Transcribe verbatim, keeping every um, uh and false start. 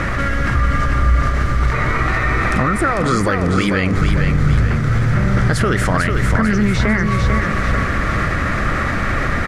I wonder if they're all just like leaving. leaving. That's really funny. That's really funny. Comes a new share.